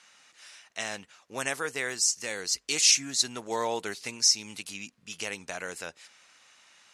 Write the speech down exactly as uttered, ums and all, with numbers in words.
And whenever there's there's issues in the world or things seem to be getting better, the